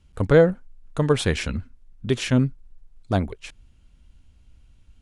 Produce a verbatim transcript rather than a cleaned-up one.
Compare conversation, diction, language.